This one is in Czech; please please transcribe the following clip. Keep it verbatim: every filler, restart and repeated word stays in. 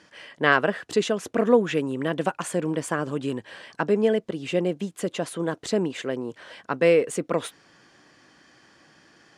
Návrh přišel s prodloužením na sedmdesát dva hodin, aby měly prý ženy více času na přemýšlení, aby si prostě